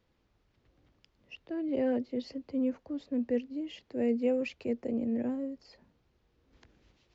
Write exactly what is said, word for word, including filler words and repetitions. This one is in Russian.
что делать если ты невкусно пердишь и твоей девушке это не нравится